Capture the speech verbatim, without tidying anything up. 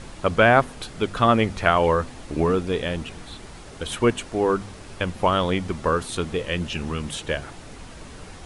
Abaft the conning tower were the engines, a switchboard, and finally the berths of the engine room staff.